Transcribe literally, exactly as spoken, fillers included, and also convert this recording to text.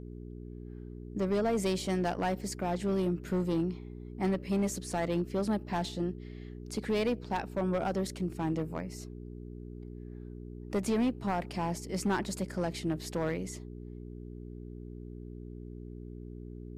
The realization that life is gradually improving and the pain is subsiding fuels my passion to create a platform where others can find their voice. The Dear Me podcast is not just a collection of stories.